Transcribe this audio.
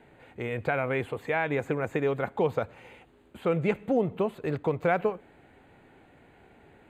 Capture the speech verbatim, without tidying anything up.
eh, entrar a redes sociales y hacer una serie de otras cosas. Son diez puntos el contrato.